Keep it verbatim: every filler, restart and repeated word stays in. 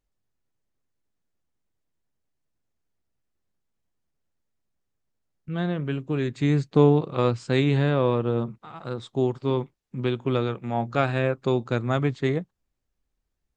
नहीं नहीं, बिल्कुल ये चीज़ तो अ, सही है। और स्कोर तो बिल्कुल, अगर मौका है तो करना भी चाहिए।